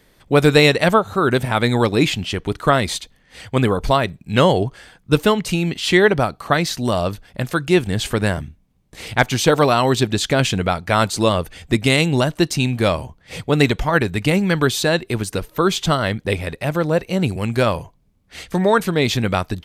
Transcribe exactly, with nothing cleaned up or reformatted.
whether they had ever heard of having a relationship with Christ. When they replied no, the film team shared about Christ's love and forgiveness for them. After several hours of discussion about God's love, the gang let the team go. When they departed, the gang members said it was the first time they had ever let anyone go. For more information about the